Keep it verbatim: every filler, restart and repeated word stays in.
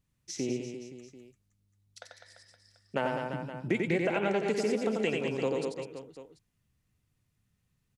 sih. Nah, big data analytics ini penting untuk